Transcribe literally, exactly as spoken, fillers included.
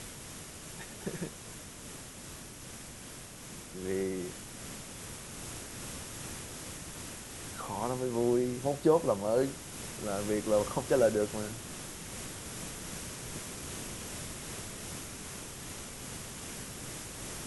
Vì khó nó mới vui. Mốt chốt là mới là việc là không trả lời được mà.